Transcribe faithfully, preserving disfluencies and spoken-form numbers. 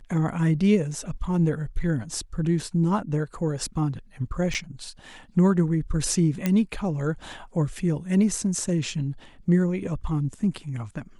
Our ideas upon their appearance produce not their correspondent impressions, nor do we perceive any color or feel any sensation merely upon thinking of them.